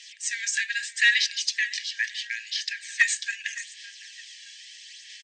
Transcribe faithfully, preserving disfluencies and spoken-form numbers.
Beziehungsweise das zähle ich nicht wirklich, weil ich war nicht fest angesetzt.